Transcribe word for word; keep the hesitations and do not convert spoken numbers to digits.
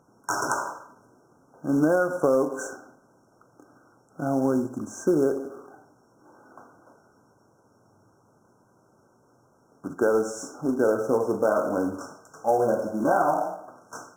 And there, folks, now where you can see it, we've got us, we've got ourselves a bat wing. All we have to do now